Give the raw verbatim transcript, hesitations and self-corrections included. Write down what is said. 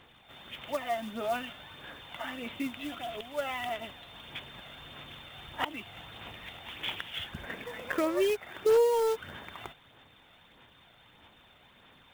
Ouais, Enzo. Allez, c'est dur. Ouais. Allez. Comme il court.